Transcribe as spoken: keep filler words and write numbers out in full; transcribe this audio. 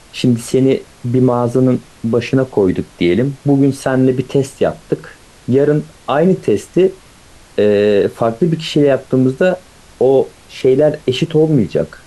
Şimdi seni bir mağazanın başına koyduk diyelim. Bugün seninle bir test yaptık. Yarın aynı testi e, farklı bir kişiyle yaptığımızda o şeyler eşit olmayacak.